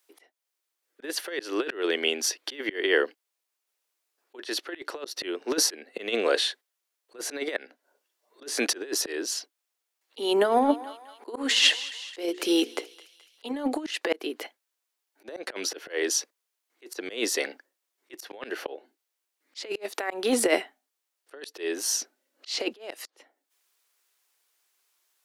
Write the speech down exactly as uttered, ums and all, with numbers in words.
This phrase literally means give your ear, which is pretty close to listen in English. Listen again. Listen to this is Ino gush bedid. Ino gush bedid. Then comes the phrase it's amazing. It's wonderful. Şegeftengize. First is Şegeft.